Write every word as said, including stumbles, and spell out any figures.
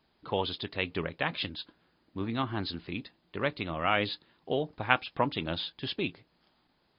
cause us to take direct actions, moving our hands and feet, directing our eyes, or perhaps prompting us to speak.